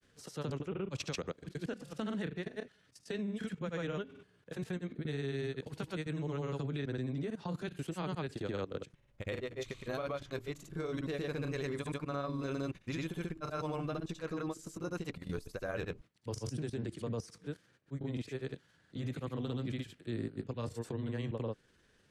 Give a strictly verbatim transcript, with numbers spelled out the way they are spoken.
sınırları açık bırakıyor. Taraftan H P senin Türk bayrağını efendim e, ortak yerinin onları kabul etmediğini diye hakaret üstüne hakaret yağdıracak. H D P Genel Başkanı Fethi Örgüt'e yakın televizyon kanallarının Dijital Türk platformundan çıkarılması da tepki gösterdi. Basın üzerindeki baskı bugün işte yedi kanallarının bir e, platformunun yayın